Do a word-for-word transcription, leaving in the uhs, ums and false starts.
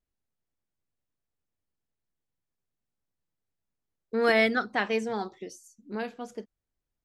Ouais, non, t'as raison en plus. Moi, je pense que